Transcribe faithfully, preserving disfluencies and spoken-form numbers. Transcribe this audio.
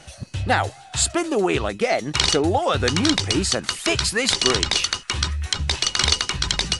Now, spin the wheel again to lower the new piece and fix this bridge.